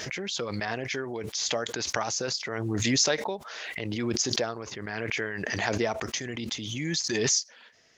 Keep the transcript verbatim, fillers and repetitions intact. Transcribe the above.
manager. So a manager would start this process during review cycle, and you would sit down with your manager and, and have the opportunity to use this